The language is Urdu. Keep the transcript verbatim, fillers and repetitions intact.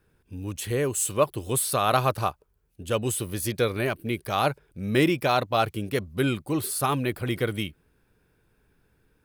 مجھے اس وقت غصہ آ رہا تھا جب اس وزیٹر نے اپنی کار میری کار پارکنگ کے بالکل سامنے کھڑی کر دی۔